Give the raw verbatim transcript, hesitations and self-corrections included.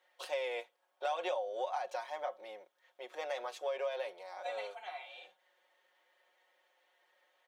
โอเคแล้วเดี๋ยวอาจจะให้แบบมีมีเพื่อนในมาช่วยด้วยอะไรอย่างเงี้ยเพื่อนในคนไหน